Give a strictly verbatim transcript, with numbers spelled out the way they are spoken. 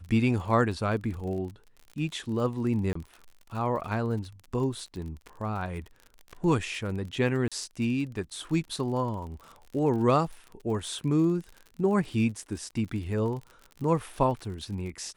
Beating heart as I behold each lovely nymph, our island's boast and pride, push on the generous steed that sweeps along, or rough or smooth, nor heeds the steepy hill, nor falters in the extent